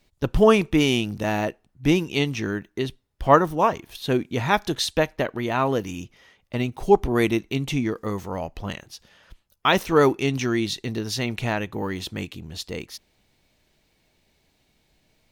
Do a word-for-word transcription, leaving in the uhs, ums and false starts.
The point being that being injured is part of life. So you have to expect that reality and incorporate it into your overall plans. I throw injuries into the same category as making mistakes.